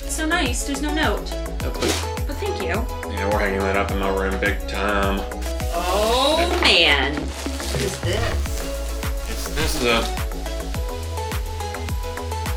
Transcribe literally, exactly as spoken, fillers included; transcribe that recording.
It's so nice, there's no note. No clue. But thank you. Yeah, we're hanging that up in my room big time. Oh man. What is this? It's, this is a